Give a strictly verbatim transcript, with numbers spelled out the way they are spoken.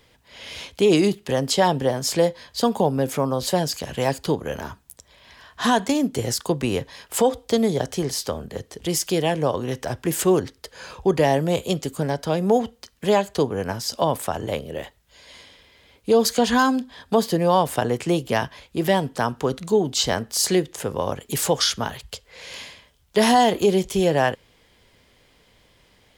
Det är utbränt kärnbränsle som kommer från de svenska reaktorerna. Hade inte S K B fått det nya tillståndet riskerar lagret att bli fullt och därmed inte kunna ta emot reaktorernas avfall längre. I Oskarshamn måste nu avfallet ligga i väntan på ett godkänt slutförvar i Forsmark. Det här irriterar